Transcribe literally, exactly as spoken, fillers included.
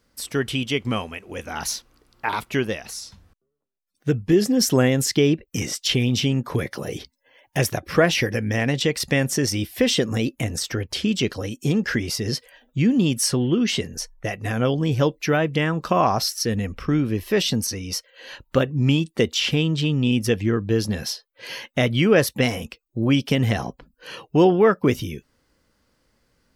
strategic moment with us after this. The business landscape is changing quickly as the pressure to manage expenses efficiently and strategically increases. You need solutions that not only help drive down costs and improve efficiencies, but meet the changing needs of your business. At U S Bank, we can help. We'll work with you